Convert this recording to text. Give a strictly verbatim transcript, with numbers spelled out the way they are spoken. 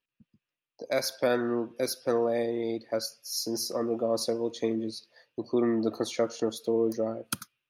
The Esplanade has since undergone several changes, including the construction of Storrow Drive.